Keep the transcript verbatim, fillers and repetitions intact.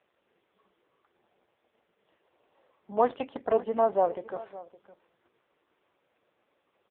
Мультики про динозавриков.